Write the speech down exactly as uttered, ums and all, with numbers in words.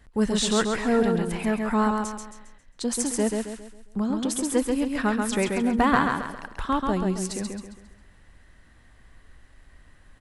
with a short coat and his hair cropped, just as if, well, just as if he had come straight from the bath, Papa used to.